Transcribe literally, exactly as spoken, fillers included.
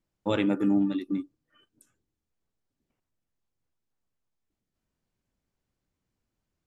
حواري ما بينهم هما الاثنين.